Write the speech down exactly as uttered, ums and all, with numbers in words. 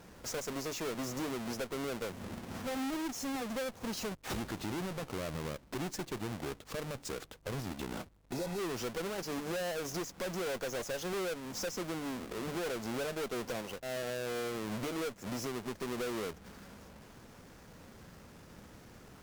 Остался без ничего, без денег, без документов. Вам медицина, да, причем? Екатерина Бакланова, тридцать один год, фармацевт, разведена. Я был уже, понимаете, я здесь по делу оказался, а живу я в соседнем городе, я работаю там же. А билет без денег никто не дает.